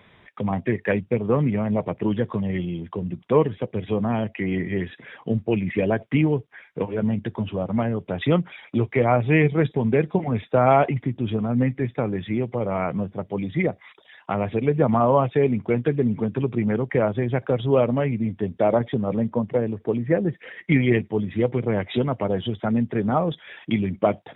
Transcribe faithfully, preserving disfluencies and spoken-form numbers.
comandante, que hay perdón, iba en la patrulla con el conductor, esta persona que es un policial activo, obviamente con su arma de dotación, lo que hace es responder como está institucionalmente establecido para nuestra policía. Al hacerle llamado a ese delincuente, el delincuente lo primero que hace es sacar su arma y intentar accionarla en contra de los policiales, y el policía pues reacciona, para eso están entrenados y lo impacta.